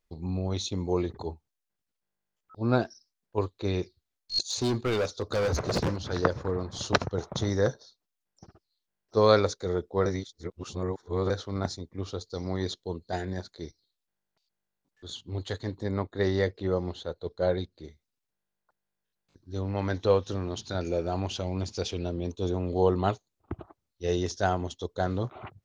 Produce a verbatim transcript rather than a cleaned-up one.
muy simbólico. Una, porque siempre las tocadas que hicimos allá fueron súper chidas. Todas las que recuerdo, pues no lo todas, unas incluso hasta muy espontáneas que pues mucha gente no creía que íbamos a tocar y que de un momento a otro nos trasladamos a un estacionamiento de un Walmart y ahí estábamos tocando.